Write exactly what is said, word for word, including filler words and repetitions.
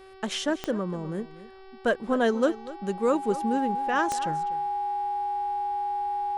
I shut them a moment, but when I looked, the grove was moving faster.